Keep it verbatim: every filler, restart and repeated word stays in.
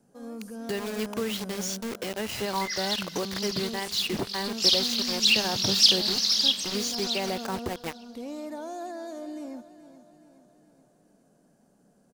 Domenico Ginessi est référendaire au tribunal suprême de la signature apostolique, vice légal à Campania.